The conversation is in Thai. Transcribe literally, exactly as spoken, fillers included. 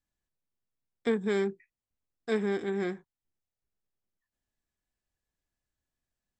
Mhm. Mhm, mhm.